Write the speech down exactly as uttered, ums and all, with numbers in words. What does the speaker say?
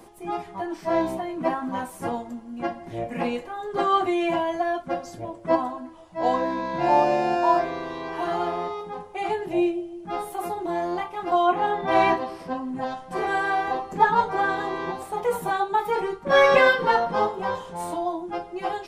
Den skönsta gamla sången redan då vi alla var små barn. Oj, oj, oj, här är en visa som alla kan vara med och sjunga. Trattla och dansa tillsammans i rytmen gamla unga sången.